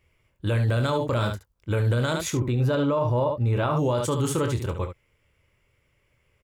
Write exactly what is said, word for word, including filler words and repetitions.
लंडना उपरांत लंडनांत शूटिंग जाल्लो हो निराहुआचो दुसरो चित्रपट.